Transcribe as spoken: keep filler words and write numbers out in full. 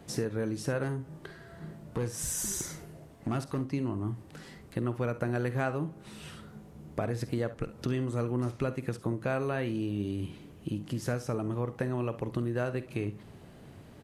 se realizara pues más continuo, ¿no? Que no fuera tan alejado. Parece que ya pl- tuvimos algunas pláticas con Carla y, y quizás a lo mejor tengamos la oportunidad de que